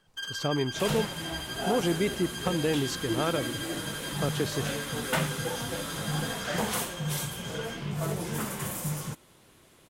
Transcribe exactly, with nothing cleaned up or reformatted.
sa samim sobom može biti pandemijske naravi, pa će se